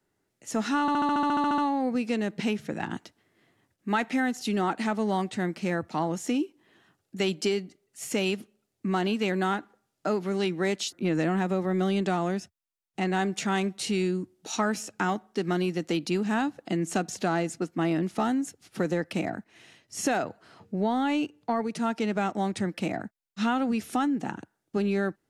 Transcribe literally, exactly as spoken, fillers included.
So how are we going to pay for that? My parents do not have a long-term care policy. They did save money. They're not overly rich. You know, they don't have over a million dollars. And I'm trying to parse out the money that they do have and subsidize with my own funds for their care. So why are we talking about long-term care? How do we fund that? When you're